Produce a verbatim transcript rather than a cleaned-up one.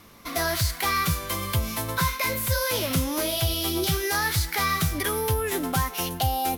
Дошка, потанцуем мы немножко. Дружба —